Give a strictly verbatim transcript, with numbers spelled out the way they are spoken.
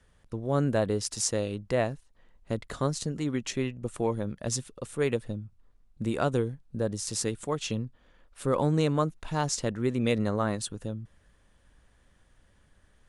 The one, that is to say, Death, had constantly retreated before him as if afraid of him. The other, that is to say, Fortune, for only a month past had really made an alliance with him.